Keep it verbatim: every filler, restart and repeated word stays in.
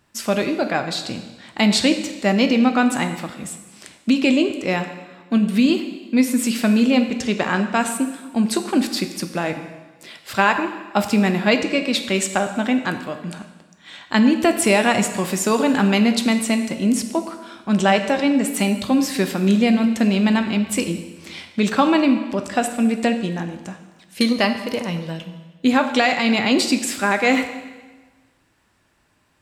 vor der Übergabe stehen. Ein Schritt, der nicht immer ganz einfach ist. Wie gelingt er? Und wie müssen sich Familienbetriebe anpassen, um zukunftsfit zu bleiben? Fragen, auf die meine heutige Gesprächspartnerin Antworten hat. Anita Zehrer ist Professorin am Management Center Innsbruck und Leiterin des Zentrums für Familienunternehmen am M C I. Willkommen im Podcast von Vitalpin, Anita. Vielen Dank für die Einladung. Ich habe gleich eine Einstiegsfrage.